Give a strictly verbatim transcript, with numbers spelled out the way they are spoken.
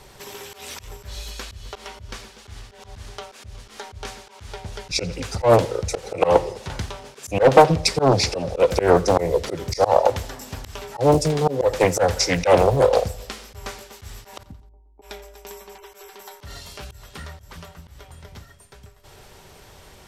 Should be kinder to Konami. If nobody tells them that they are doing a good job, how will they know what they've actually done well?